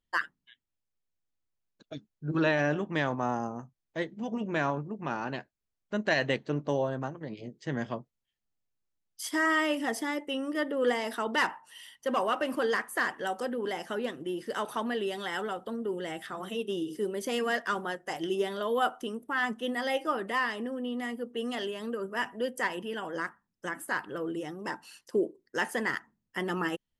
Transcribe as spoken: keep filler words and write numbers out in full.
จ้ะดูแลลูกแมวมาไอ้ยพวกลูกแมวลูกหมาเนี่ยตั้งแต่เด็กจนโตเลยมั้งอย่างนี้ใช่ไหมครับใช่ค่ะใช่ปิ๊งก็ดูแลเขาแบบจะบอกว่าเป็นคนรักสัตว์เราก็ดูแลเขาอย่างดีคือเอาเขามาเลี้ยงแล้วเราต้องดูแลเขาให้ดีคือไม่ใช่ว่าเอามาแต่เลี้ยงแล้วว่าทิ้งขว้างกินอะไรก็ได้นู่นนี่นั่นคือปิ๊งอ่ะเลี้ยงโดยว่าด้วยใจที่เรารักรักสัตว์เราเลี้ยงแบบถูกลักษณะ